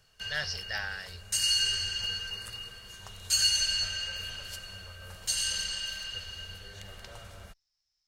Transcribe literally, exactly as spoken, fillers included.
น่าเสียดาย